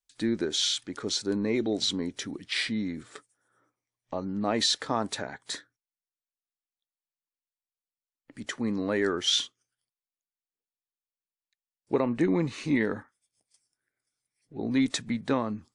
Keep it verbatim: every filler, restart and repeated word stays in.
do this because it enables me to achieve a nice contact between layers. What I'm doing here will need to be done